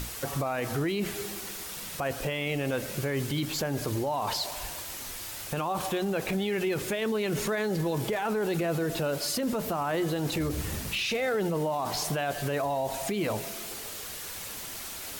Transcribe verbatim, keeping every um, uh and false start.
marked by grief, by pain, and a very deep sense of loss. And often the community of family and friends will gather together to sympathize and to share in the loss that they all feel.